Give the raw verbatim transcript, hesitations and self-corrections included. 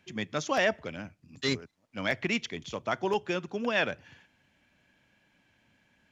na sua época, né? Sim. Não é crítica, a gente só está colocando como era.